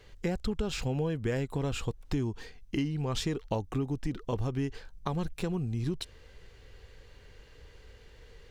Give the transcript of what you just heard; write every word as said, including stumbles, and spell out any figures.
এতটা সময় ব্যয় করা সত্ত্বেও এই মাসের অগ্রগতির অভাবে আমার কেমন নিরুৎ